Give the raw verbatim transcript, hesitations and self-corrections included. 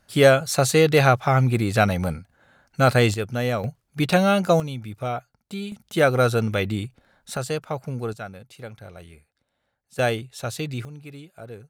थांखिया सासे देहा फाहामगिरि जानायमोन, नाथाय जोबनायाव बिथाङा गावनि बिफा टी. त्यागराजन बायदि सासे फावखुंगुर जानो थिरांथा लायो, जाय सासे दिहुनगिरि आरो